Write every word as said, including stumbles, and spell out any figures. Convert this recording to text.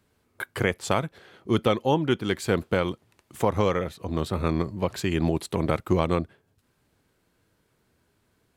kretsar, utan om du till exempel får höra om någon sån här vaccinmotståndare, QAnon,